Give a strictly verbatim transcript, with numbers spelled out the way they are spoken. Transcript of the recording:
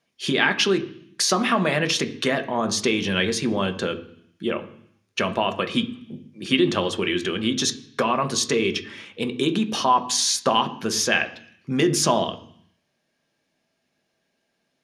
he actually somehow managed to get on stage, and I guess he wanted to, you know, jump off, but he he didn't tell us what he was doing. He just got onto stage, and Iggy Pop stopped the set mid-song